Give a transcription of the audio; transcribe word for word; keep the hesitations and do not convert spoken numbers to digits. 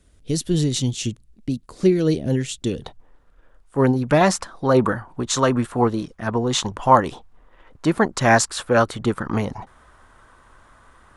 his position should be clearly understood. For in the vast labor which lay before the abolition party, different tasks fell to different men.